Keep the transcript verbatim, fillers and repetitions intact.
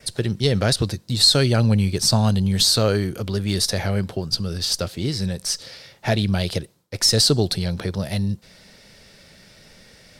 But in, yeah, in baseball, you're so young when you get signed and you're so oblivious to how important some of this stuff is, and it's how do you make it accessible to young people? And